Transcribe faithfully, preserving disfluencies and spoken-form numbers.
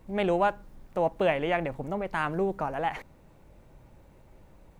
ไม่รู้ว่าตัวเปื่อยหรือยังเดี๋ยวผมต้องไปตามลูกก่อนแล้วแหละ